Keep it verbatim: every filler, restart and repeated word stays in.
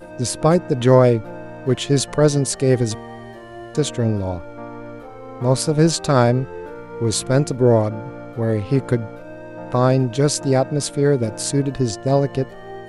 despite the joy which his presence gave his sister-in-law. Most of his time was spent abroad, where he could find just the atmosphere that suited his delicate